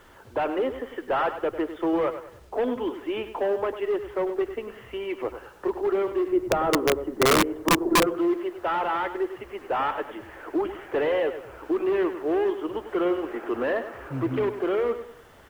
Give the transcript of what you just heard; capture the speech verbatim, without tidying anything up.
da necessidade da pessoa conduzir com uma direção defensiva, procurando evitar os acidentes, procurando evitar a agressividade, o estresse, o nervoso no trânsito, né? Uhum. Porque o trânsito